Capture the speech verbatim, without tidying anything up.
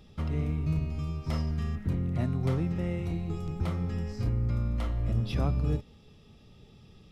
Days and Willie Mays and chocolate